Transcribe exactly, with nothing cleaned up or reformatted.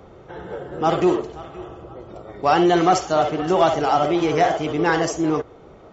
مردود، وأن المصدر في اللغة العربية يأتي بمعنى اسم